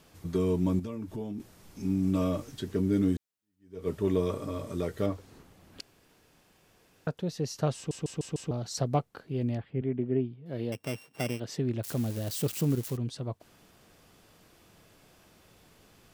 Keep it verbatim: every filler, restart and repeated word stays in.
د مندن قوم نه چې کوم دینو د غټوله علاقه تاسو تاسو سبق یعنی اخیری ډیګری یا تاسو فارغ شوي لکه مزه څومره پروم سبق